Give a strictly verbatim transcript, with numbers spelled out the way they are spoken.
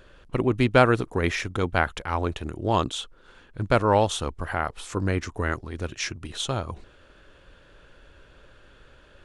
But it would be better that Grace should go back to Allington at once, and better also, perhaps, for Major Grantley that it should be so.